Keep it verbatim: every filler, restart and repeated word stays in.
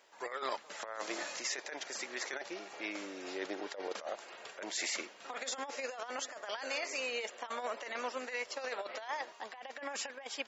No, fa disset anys que estic visquent aquí y he vingut a votar en sí, sí. Porque somos ciudadanos catalanes y estamos, tenemos un derecho de votar. Encara que no serveixi